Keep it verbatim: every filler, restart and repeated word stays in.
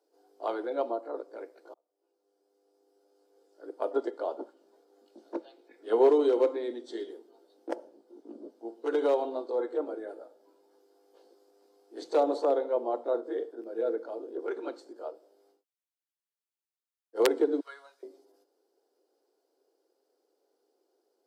ఆ విధంగా మాట్లాడడం కరెక్ట్ కాదు, అది పద్ధతి కాదు. ఎవరు ఎవరిని ఏమి చేయలేము. గుప్పిడిగా ఉన్నంత వరకే మర్యాద. ఇష్టానుసారంగా మాట్లాడితే అది మర్యాద కాదు, ఎవరికి మంచిది కాదు. ఎవరికి ఎందుకు భయం అండి?